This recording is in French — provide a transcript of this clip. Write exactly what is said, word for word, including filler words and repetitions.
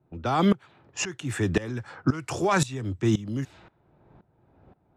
d'âme, ce qui fait d'elle le troisième pays musulman.